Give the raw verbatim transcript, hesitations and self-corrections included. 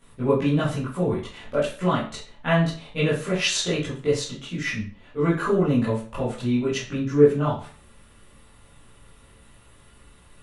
There would be nothing for it but flight, and, in a fresh state of destitution, a recalling of poverty which had been driven off.